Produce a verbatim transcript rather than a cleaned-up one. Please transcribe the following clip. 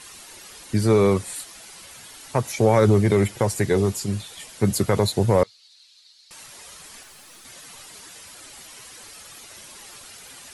diese Pappstrohhalme wieder durch Plastik ersetzen. Ich finde sie katastrophal.